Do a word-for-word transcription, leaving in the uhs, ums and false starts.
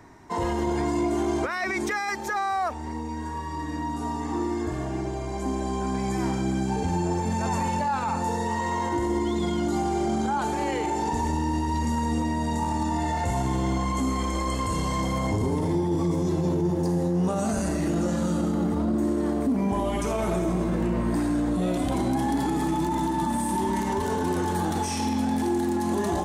Vai Vincenzo!